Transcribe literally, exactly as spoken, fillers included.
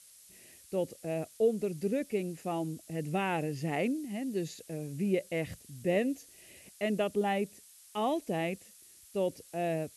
tot uh, onderdrukking van het ware zijn, hè, dus uh, wie je echt bent. En dat leidt altijd tot uh,